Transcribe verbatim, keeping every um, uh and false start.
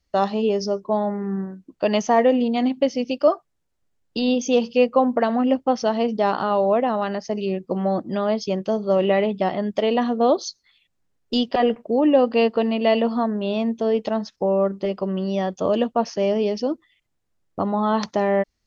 pasajes y eso con, con esa aerolínea en específico. Y si es que compramos los pasajes ya ahora, van a salir como novecientos dólares ya entre las dos. Y calculo que con el alojamiento y transporte, comida, todos los paseos y eso, vamos a gastar